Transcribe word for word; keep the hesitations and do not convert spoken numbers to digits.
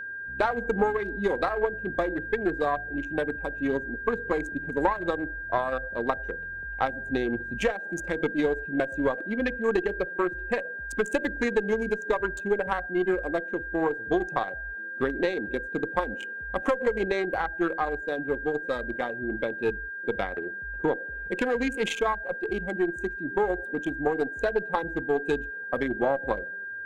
That was the moray eel. That one can bite your fingers off, and you should never touch eels in the first place because a lot of them are electric. As its name suggests, these type of eels can mess you up even if you were to get the first hit. Specifically, the newly discovered two and a half meter Electrophorus volti. Great name, gets to the punch. Appropriately named after Alessandro Volta, the guy who invented the battery. Cool. It can release a shock up to eight hundred sixty volts, which is more than seven times the voltage of a wall plug.